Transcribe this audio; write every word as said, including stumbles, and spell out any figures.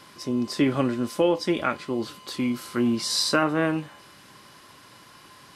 It's in two hundred forty, actuals two thirty-seven.